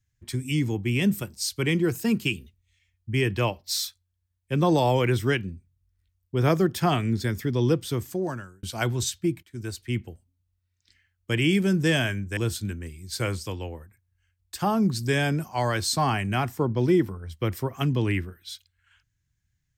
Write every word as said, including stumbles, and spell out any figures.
to evil, be infants, but in your thinking, be adults. In the law it is written, with other tongues and through the lips of foreigners I will speak to this people. But even then they listen to me, says the Lord. Tongues then are a sign not for believers, but for unbelievers.